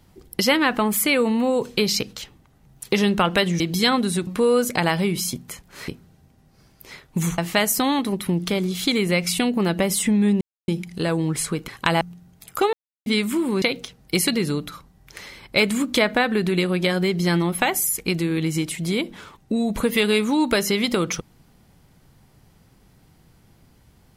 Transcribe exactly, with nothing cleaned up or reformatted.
J'aime à penser au mot « échec ». Et je ne parle pas du bien de ce pose à la réussite. Vous, la façon dont on qualifie les actions qu'on n'a pas su mener là où on le souhaite. À la... Comment vivez-vous vos échecs et ceux des autres ? Êtes-vous capable de les regarder bien en face et de les étudier ? Ou préférez-vous passer vite à autre chose ?